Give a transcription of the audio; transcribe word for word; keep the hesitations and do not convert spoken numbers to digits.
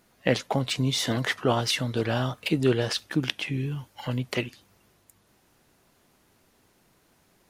Elle continue son exploration de l'art et de la sculpture en Italie.